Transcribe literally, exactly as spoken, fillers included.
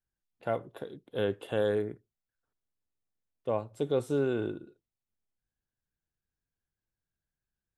开开呃开，对啊，这个是